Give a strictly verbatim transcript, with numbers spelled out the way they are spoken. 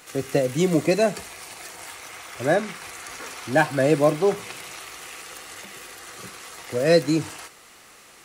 في التقديم وكده. تمام. اللحمه اهي برضو، وادي